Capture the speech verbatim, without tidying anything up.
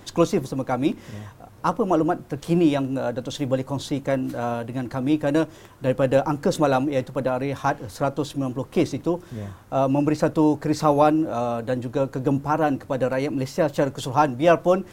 eksklusif bersama kami. Ya. Apa maklumat terkini yang uh, Datuk Seri boleh kongsikan uh, dengan kami, kerana daripada angka semalam iaitu pada hari Ahad seratus sembilan puluh kes itu yeah. uh, memberi satu kerisauan uh, dan juga kegemparan kepada rakyat Malaysia secara keseluruhan, biarpun